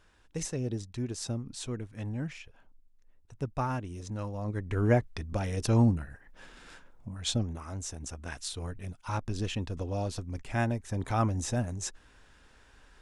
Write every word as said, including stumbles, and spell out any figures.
They say it is due to some sort of inertia, that the body is no longer directed by its owner, or some nonsense of that sort in opposition to the laws of mechanics and common sense.